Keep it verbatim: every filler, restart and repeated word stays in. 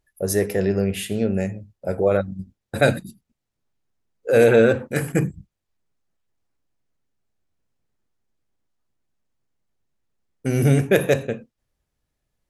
fazer aquele lanchinho, né? Agora. Aham. Uhum.